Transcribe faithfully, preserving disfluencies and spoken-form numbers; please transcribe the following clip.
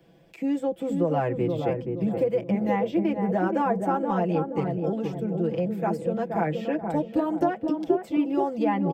iki yüz otuz dolar verecek. Ülkede enerji ve gıdada artan maliyetlerin oluşturduğu enflasyona karşı toplamda iki trilyon yen